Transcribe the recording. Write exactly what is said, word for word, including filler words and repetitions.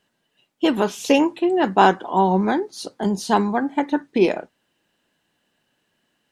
He was thinking about almonds and someone had appeared.